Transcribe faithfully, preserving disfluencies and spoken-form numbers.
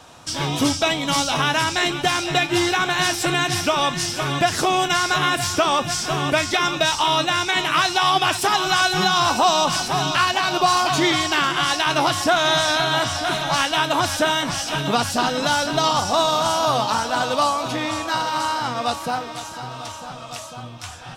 تو بین الحرمین بگیرم اسمت را بخونم از تو بگم به عالمین اللهم صل الله علی الباقین علی الحسین علی الحسین و صلی الله علی الباقین و صلی